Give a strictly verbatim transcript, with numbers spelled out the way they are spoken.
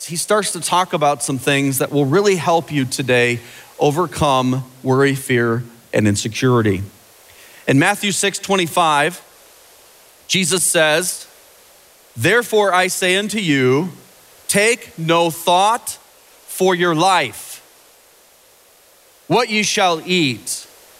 he starts to talk about some things that will really help you today overcome worry, fear, and insecurity. In Matthew six twenty-five, Jesus says, "Therefore I say unto you, take no thought for your life, what you shall eat,